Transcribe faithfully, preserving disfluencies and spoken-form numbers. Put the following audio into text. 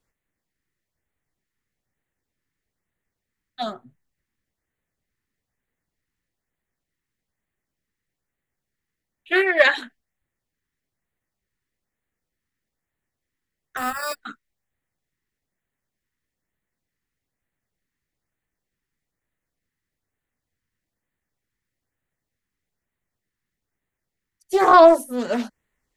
嗯，是啊啊，笑死！